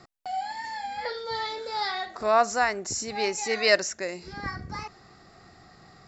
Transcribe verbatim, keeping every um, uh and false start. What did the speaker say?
казань себе сибирской